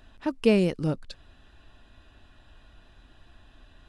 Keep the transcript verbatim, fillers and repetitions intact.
How gay it looked!